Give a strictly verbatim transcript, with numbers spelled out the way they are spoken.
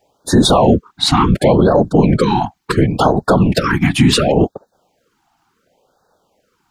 隻手三嚿有半個拳頭咁大嘅豬手。